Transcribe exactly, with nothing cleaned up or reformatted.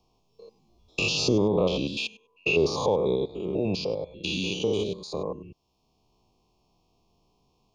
Przynosić, że jest chory, że umrze i że jest sam.